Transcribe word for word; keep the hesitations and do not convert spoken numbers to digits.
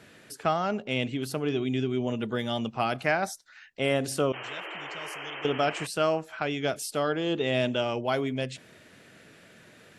Con, and he was somebody that we knew that we wanted to bring on the podcast. And so, Jeff, can you tell us a little bit about yourself, how you got started, and uh, why we met you?